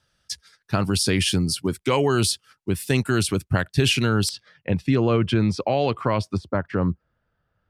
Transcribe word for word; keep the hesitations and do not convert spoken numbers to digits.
conversations with goers, with thinkers, with practitioners and theologians all across the spectrum.